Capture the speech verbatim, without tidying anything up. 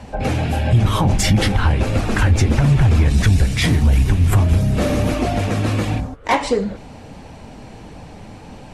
以好奇之态看见当代眼中的至美东方。Action。